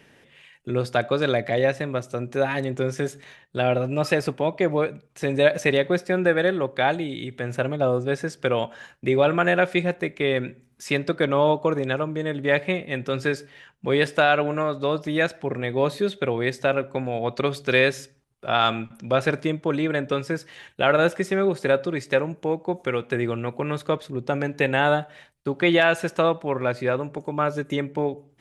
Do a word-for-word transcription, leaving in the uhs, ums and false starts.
Los tacos de la calle hacen bastante daño, entonces la verdad no sé, supongo que voy- sería, sería cuestión de ver el local y, y pensármela dos veces, pero de igual manera fíjate que siento que no coordinaron bien el viaje, entonces voy a estar unos dos días por negocios, pero voy a estar como otros tres, am, va a ser tiempo libre, entonces la verdad es que sí me gustaría turistear un poco, pero te digo, no conozco absolutamente nada. Tú que ya has estado por la ciudad un poco más de tiempo,